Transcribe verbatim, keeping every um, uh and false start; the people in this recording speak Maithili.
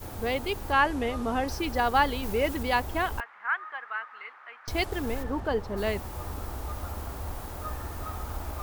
वैदिक कालमे महर्षि जावालि वेद व्याख्या आ ध्यान करबाक लेल एहि क्षेत्रमे रुकल छलथि।